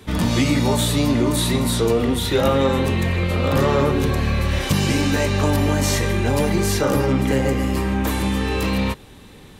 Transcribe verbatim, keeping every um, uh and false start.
Vivo sin luz, sin solución. Dime cómo es el horizonte.